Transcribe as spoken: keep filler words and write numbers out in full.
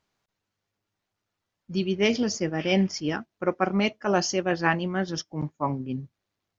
Divideix la seva herència, però permet que les seves ànimes es confonguin.